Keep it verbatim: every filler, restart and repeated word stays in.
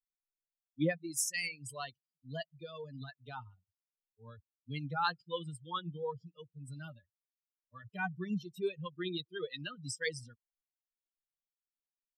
We have these sayings like, let go and let God. Or, when God closes one door, he opens another. Or, if God brings you to it, he'll bring you through it. And none of these phrases are